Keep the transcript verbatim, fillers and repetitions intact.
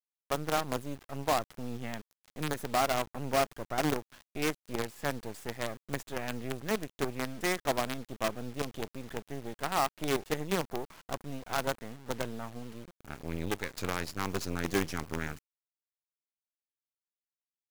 पंद्रह मजीद अमवात हुई हैं। इनमें से बारह अमवात का ताल्लुक एज केयर सेंटर से है। मिस्टर एंड्रयूज ने विक्टोरियन से कवानीन की पाबंदियों की अपील करते हुए कहा कि शहरियों को अपनी आदतें बदलना होंगी। When you look at today's numbers and they do jump around